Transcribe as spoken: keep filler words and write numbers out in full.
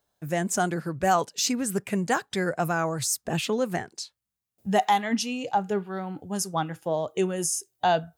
events under her belt, she was the conductor of our special event. The energy of the room was wonderful. It was a